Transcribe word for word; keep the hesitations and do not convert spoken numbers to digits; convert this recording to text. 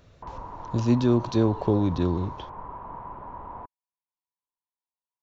видео где уколы делают